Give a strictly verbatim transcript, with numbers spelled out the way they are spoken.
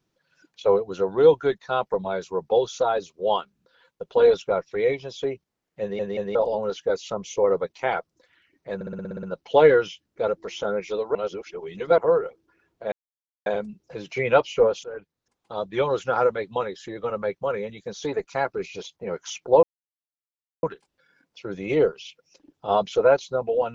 So it was a real good compromise where both sides won. The players got free agency, and the, and the, and the owners got some sort of a cap. And then the players got a percentage of the revenue we never heard of. And, and as Gene Upshaw said, uh, the owners know how to make money, so you're going to make money. And you can see the cap is just, you know, exploded through the years. Um, so that's number one.